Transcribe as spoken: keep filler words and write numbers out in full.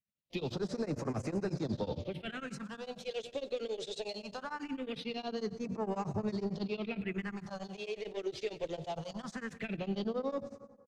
Te ofrece la información del tiempo. Pues para hoy se prevén cielos poco nubosos en el litoral y nubosidad de tipo bajo en el interior la primera mitad del día y de evolución por la tarde. No se descartan de nuevo